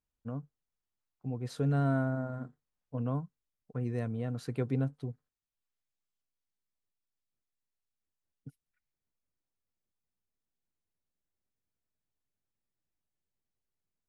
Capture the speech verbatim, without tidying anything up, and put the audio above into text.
¿no? Como que suena, o no, o es idea mía, no sé qué opinas tú.